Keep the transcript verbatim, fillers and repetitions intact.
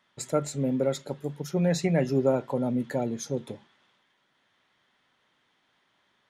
Estats membres que proporcionessin ajuda econòmica a Lesotho.